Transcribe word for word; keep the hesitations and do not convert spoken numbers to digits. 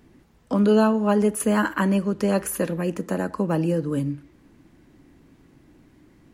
Ondo dago galdetzea han egoteak zerbaitetarako balio duen.